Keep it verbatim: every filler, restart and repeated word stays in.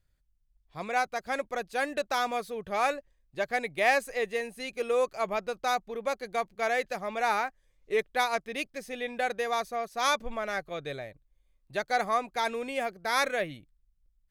हमरा तखन प्रचण्ड तामस उठल जखन गैस एजेंसीक लोक अभद्रतापूर्वक गप करैत हमरा एकटा अतिरिक्त सिलिंडर देबासँ साफ मना कऽ देलनि जकर हम कानूनी हकदार रही।